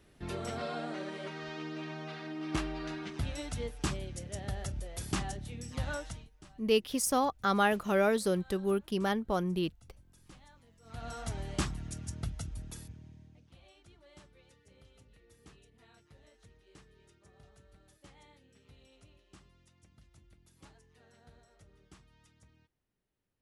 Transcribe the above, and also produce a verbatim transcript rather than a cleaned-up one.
দেখিছ আমাৰ ঘৰৰ জন্তুবোৰ কিমান পণ্ডিত।